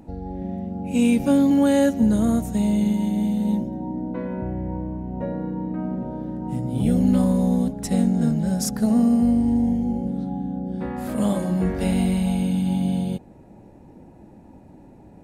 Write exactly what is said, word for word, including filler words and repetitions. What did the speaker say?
even with nothing. And you know tenderness comes from pain.